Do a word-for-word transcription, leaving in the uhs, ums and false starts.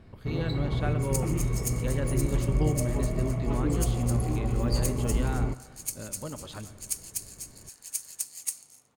No es algo que haya tenido su boom en este último año, sino que lo haya hecho ya, eh, bueno, pues